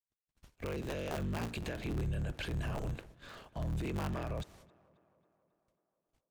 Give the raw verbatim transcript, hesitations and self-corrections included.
Roedd e yma gyda rhywun yn y prynhawn, ond ddim am aros.